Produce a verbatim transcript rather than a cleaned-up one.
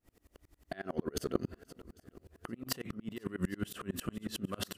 and all the rest of them. Greentech Media Reviews twenty twenty's Must